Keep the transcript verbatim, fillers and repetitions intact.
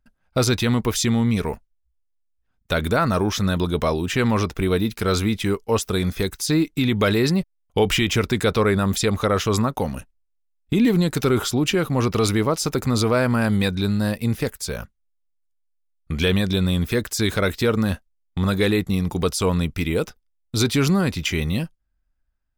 а затем и по всему миру. Тогда нарушенное благополучие может приводить к развитию острой инфекции или болезни, общие черты которой нам всем хорошо знакомы, или в некоторых случаях может развиваться так называемая медленная инфекция. Для медленной инфекции характерны многолетний инкубационный период, затяжное течение,